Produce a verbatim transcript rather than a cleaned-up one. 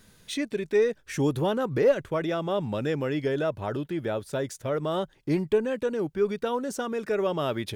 નિશ્ચિત રીતે, શોધવાના બે અઠવાડિયામાં મને મળી ગયેલા ભાડુતી વ્યાવસાયિક સ્થળમાં ઇન્ટરનેટ અને ઉપયોગિતાઓને સામેલ કરવામાં આવી છે.